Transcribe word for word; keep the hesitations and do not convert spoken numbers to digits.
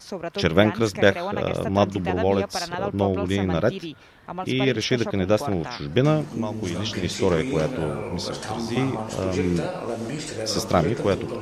червен кръст, бях млад доброволец много години наред и реших да кандидатствам в чужбина. Малко и лична история, която ми се отрази. Сестра ми, която